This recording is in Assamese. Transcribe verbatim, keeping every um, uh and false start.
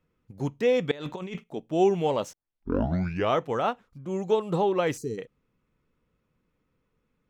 গোটেই বেলকনিত কপৌৰ মল আছে আৰু ইয়াৰ পৰা দুৰ্গন্ধ ওলাইছে